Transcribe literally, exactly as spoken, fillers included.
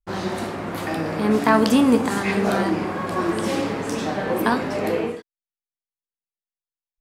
يعني متعودين نتعامل معاه. صح؟